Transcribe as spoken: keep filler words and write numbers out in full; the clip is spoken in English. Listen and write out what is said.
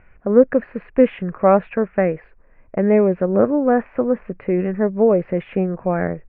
A look of suspicion crossed her face, and there was a little less solicitude in her voice as she inquired,